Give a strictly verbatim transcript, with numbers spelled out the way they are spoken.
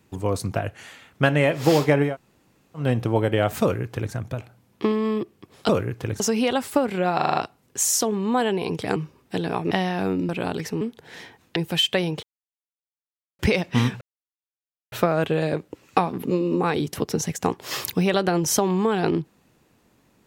och sånt där. Men är, vågar du göra om du inte vågade göra förr till exempel? Mm, förr till exempel. Alltså hela förra sommaren egentligen. Eller ja, förra liksom. Min första egentligen. P. Mm. För ja, maj tjugohundrasexton. Och hela den sommaren